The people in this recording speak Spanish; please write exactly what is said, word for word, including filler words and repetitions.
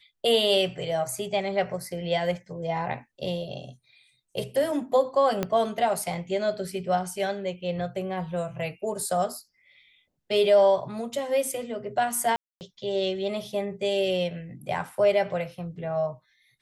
Eh, pero sí tenés la posibilidad de estudiar. Eh, estoy un poco en contra, o sea, entiendo tu situación de que no tengas los recursos, pero muchas veces lo que pasa es que viene gente mm, de afuera, por ejemplo,